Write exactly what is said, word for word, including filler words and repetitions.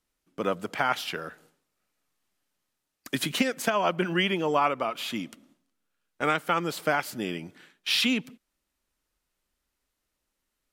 but of the pasture. If you can't tell, I've been reading a lot about sheep, and I found this fascinating. Sheep